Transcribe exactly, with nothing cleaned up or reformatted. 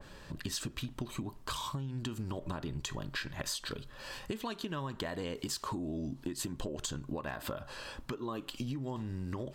is for people who are kind of not that into ancient history. If, like, you know, I get it, it's cool, it's important, whatever, but, like, you are not